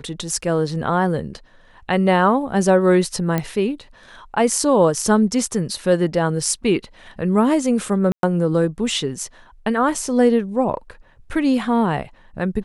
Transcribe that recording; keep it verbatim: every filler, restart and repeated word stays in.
to Skeleton Island, and now, as I rose to my feet, I saw, some distance further down the spit, and rising from among the low bushes, an isolated rock, pretty high and